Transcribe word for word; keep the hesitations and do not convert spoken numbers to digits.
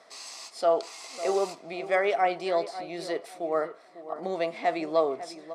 So it will be very ideal to use it for moving heavy loads.